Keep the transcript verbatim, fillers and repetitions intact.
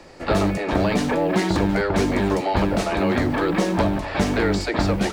done in length all week, so bear with me for a moment, and I know you've heard them, but there are six subjects.